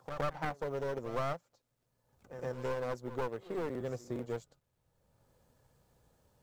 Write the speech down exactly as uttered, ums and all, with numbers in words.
Clubhouse over there to the left. And then as we go over here, you're going to see just